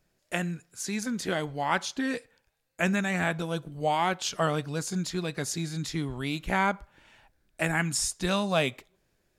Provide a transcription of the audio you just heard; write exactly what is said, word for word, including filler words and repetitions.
And season two, I watched it, and then I had to like watch or like listen to like a season two recap, and I'm still like,